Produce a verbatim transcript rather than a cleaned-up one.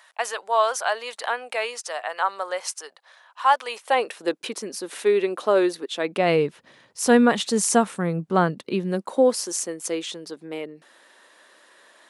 As it was, I lived ungazed at and unmolested, hardly thanked for the pittance of food and clothes which I gave. So much does suffering blunt even the coarsest sensations of men.